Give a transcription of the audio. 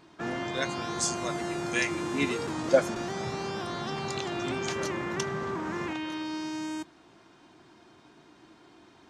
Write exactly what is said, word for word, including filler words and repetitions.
Definitely, this is about to get big immediately. Definitely.